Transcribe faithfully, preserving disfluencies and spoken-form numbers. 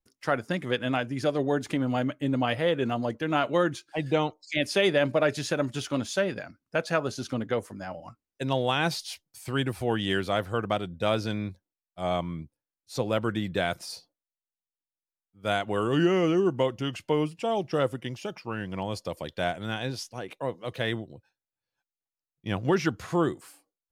try to think of it. And I, these other words came in my, into my head and I'm like, they're not words. I don't can't say them, but I just said, I'm just going to say them. That's how this is going to go from now on. In the last three to four years, I've heard about a dozen um, celebrity deaths that were, oh yeah, they were about to expose child trafficking, sex ring, and all this stuff like that. And I just like, oh, okay, you know, where's your proof?